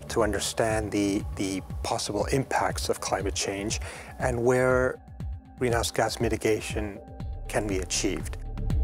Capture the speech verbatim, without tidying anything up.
to understand the, the possible impacts of climate change and where greenhouse gas mitigation can be achieved.